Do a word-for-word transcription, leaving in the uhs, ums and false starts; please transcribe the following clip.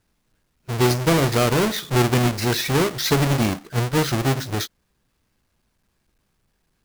Des d'aleshores, l'organització s'ha dividit en dos grups d'estudi.